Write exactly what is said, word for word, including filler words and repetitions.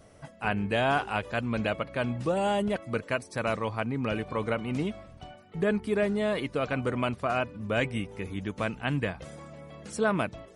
Anda akan mendapatkan banyak berkat secara rohani melalui program ini, dan kiranya itu akan bermanfaat bagi kehidupan Anda. Selamat